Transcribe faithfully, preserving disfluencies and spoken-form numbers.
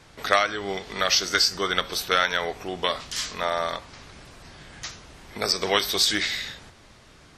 Kraljevu na šezdeset godina postojanja ovog kluba, na, na zadovoljstvo svih